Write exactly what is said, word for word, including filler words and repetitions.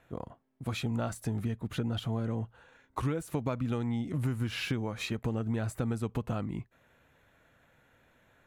W osiemnastym wieku przed naszą erą Królestwo Babilonii wywyższyło się ponad miasta Mezopotamii.